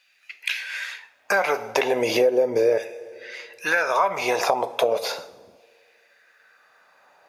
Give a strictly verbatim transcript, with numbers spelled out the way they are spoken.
Err-d mgal amdan, ladɣa mgal tameṭṭut.